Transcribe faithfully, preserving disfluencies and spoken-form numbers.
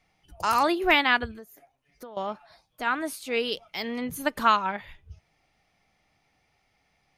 Ollie ran out of the store, down the street, and into the car.